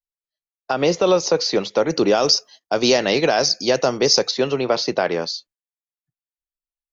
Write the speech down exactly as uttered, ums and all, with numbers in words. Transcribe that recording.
A més de les seccions territorials, a Viena i Graz hi ha també seccions universitàries.